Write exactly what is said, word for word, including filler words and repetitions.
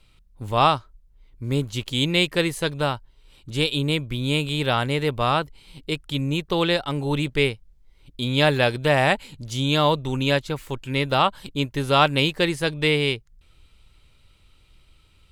वाह्, में जकीन नेईं करी सकदा जे इ'नें बीएं गी राह्‌ने दे बाद एह् किन्ने तौले अंगूरी पे! इ'यां लगदा ऐ जि'यां ओह् दुनिया च फुटने दा इंतजार नेईं करी सकदे हे।